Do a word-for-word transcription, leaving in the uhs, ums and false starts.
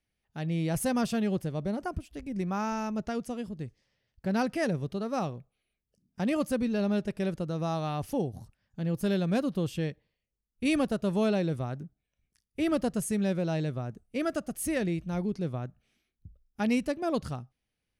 אני אעשה מה שאני רוצה, והבן אדם פשוט יגיד לי מה, מתי הוא צריך אותי. כנ"ל כלב, אותו דבר. אני רוצה ללמד את הכלב את הדבר ההפוך. אני רוצה ללמד אותו שאם אתה תבוא אליי לבד, אם אתה תשים לב אליי לבד, אם אתה תציע לי התנהגות לבד, אני אתגמל אותך.